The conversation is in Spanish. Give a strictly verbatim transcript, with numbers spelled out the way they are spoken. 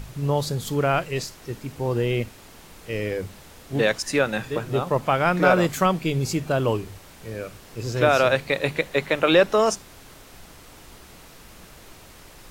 no censura este tipo de eh, de acciones, de, pues, ¿no? de propaganda claro. de Trump que incita al odio. Eh, ese es claro, el... es que es que es que en realidad todos